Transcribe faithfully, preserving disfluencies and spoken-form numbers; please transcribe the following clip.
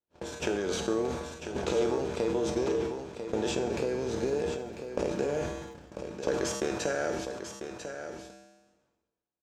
Security of the screw, cable, cable's good, condition of the cable's good, right there. It's like a skid tab, it's like a skid tab.